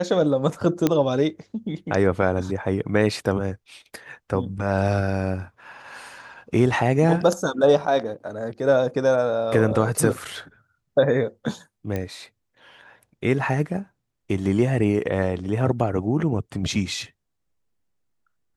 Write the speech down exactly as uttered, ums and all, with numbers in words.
خشبا لما تاخد تضرب عليه. ايوه فعلا دي حقيقة، ماشي تمام. طب آه... ايه موت الحاجة؟ بس قبل اي حاجه، انا كده كده. كده انت واحد كده. صفر ايوه. ماشي. ايه الحاجة اللي ليها ري... آه... اللي ليها اربع رجول وما بتمشيش؟